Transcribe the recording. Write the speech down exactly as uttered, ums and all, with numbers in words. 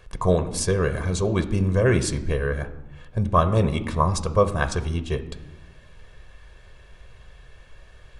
The corn of Syria has always been very superior, and by many classed above that of Egypt.